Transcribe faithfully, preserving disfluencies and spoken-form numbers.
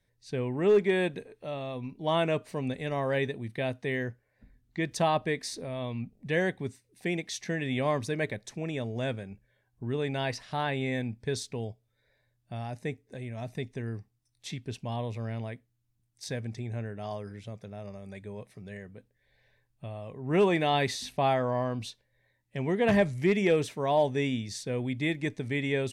So really good um, lineup from the N R A that we've got there. Good topics. Um, Derek with Phoenix Trinity Arms, they make a twenty eleven really nice high-end pistol. Uh, I think you know I think their cheapest models are around like seventeen hundred dollars or something. I don't know, and they go up from there. But uh, really nice firearms. And we're going to have videos for all these. So we did get the videos.